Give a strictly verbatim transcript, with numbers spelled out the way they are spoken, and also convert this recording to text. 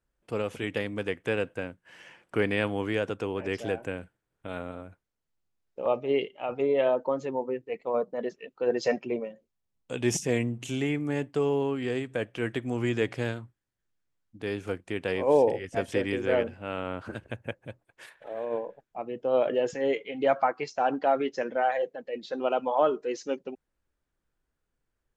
थोड़ा free time में देखते रहते हैं। कोई नया मूवी आता तो वो देख अच्छा। लेते हैं। हाँ। तो अभी अभी अ, कौन सी मूवीज देखे हो इतने रिसेंटली में? रिसेंटली में तो यही पैट्रियोटिक मूवी देखे हैं, देशभक्ति टाइप से ओह, ये सब सीरीज पैट्रियोटिज्म। वगैरह। हाँ। ओह, अभी तो जैसे इंडिया पाकिस्तान का भी चल रहा है, इतना टेंशन वाला माहौल, तो इसमें तुम